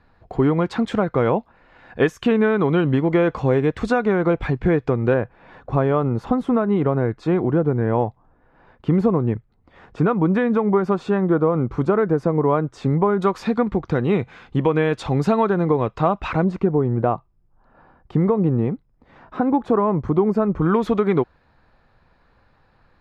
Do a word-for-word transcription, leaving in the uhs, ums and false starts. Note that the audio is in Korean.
고용을 창출할까요? 에스케이는 오늘 미국의 거액의 투자 계획을 발표했던데 과연 선순환이 일어날지 우려되네요. 김선호님, 지난 문재인 정부에서 시행되던 부자를 대상으로 한 징벌적 세금 폭탄이 이번에 정상화되는 것 같아 바람직해 보입니다. 김건기님, 한국처럼 부동산 불로소득이 높